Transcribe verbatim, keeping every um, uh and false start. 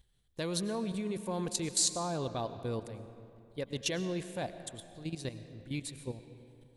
There was no uniformity of style about the building, yet the general effect was pleasing and beautiful.